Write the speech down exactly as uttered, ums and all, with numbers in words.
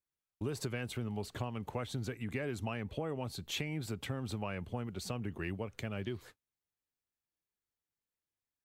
List of answering the most common questions that you get is, my employer wants to change the terms of my employment to some degree. What can I do?